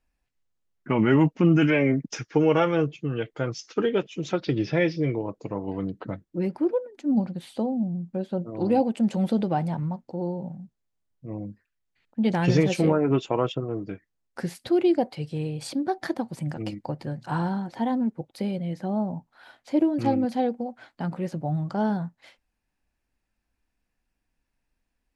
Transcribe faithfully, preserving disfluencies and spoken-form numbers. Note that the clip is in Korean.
그 외국 분들이랑 제품을 하면 좀 약간 스토리가 좀 살짝 이상해지는 것 같더라고, 보니까. 왜 그러는지 모르겠어. 그래서 어, 우리하고 좀 정서도 많이 안 맞고. 어, 근데 나는 사실 기생충만 해도 잘하셨는데. 그 스토리가 되게 신박하다고 음, 생각했거든. 아, 사람을 복제해내서 새로운 음, 삶을 살고, 난 그래서 뭔가